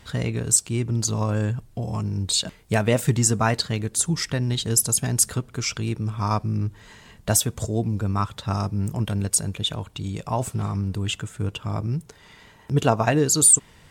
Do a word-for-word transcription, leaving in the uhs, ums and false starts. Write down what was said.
Beiträge es geben soll und ja, wer für diese Beiträge zuständig ist, dass wir ein Skript geschrieben haben, dass wir Proben gemacht haben und dann letztendlich auch die Aufnahmen durchgeführt haben. Mittlerweile ist es so,